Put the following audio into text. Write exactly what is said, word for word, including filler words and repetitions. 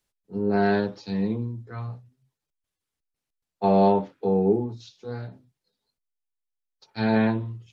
letting go of all stress, tension,